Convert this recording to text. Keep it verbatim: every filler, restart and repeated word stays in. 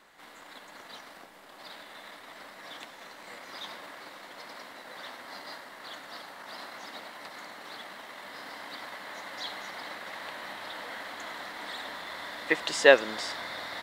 fifty-sevens.